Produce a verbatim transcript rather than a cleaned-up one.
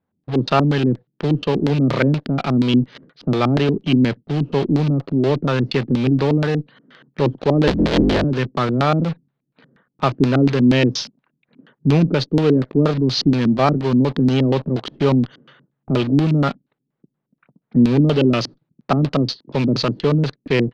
Usarme le puso una renta a mi salario y me puso una cuota de siete mil dólares, los cuales debía de pagar a final de mes. Nunca estuve de acuerdo, sin embargo, no tenía otra opción alguna. En una de las tantas conversaciones que